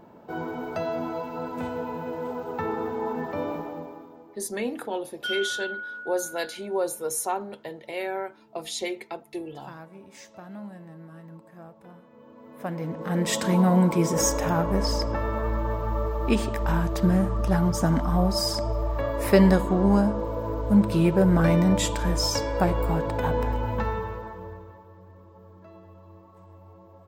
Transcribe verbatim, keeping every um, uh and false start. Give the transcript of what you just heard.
His main qualification was that he was the son and heir of Sheikh Abdullah. Trage ich Spannungen in meinem Körper von den Anstrengungen dieses Tages? Ich atme langsam aus, finde Ruhe und gebe meinen Stress bei Gott ab.